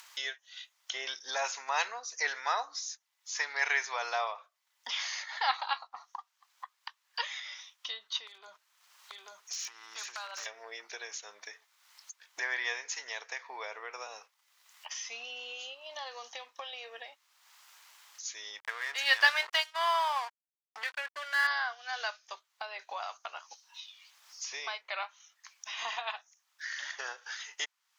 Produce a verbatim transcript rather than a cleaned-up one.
que las manos, el mouse, se me resbalaba. Qué chilo, chilo. Sí, qué se padre. Sentía muy interesante. Debería de enseñarte a jugar, ¿verdad? Sí, en algún tiempo libre. Sí, te voy a enseñar. Y yo también tengo, yo creo que una, una laptop adecuada para jugar. Sí. Minecraft. ¿Y